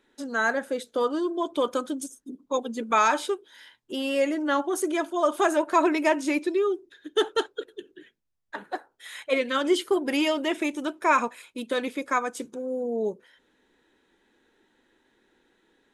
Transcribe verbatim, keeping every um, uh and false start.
Imaginária fez todo o motor, tanto de cima como de baixo, e ele não conseguia fo- fazer o carro ligar de jeito nenhum. Ele não descobria o defeito do carro. Então ele ficava tipo.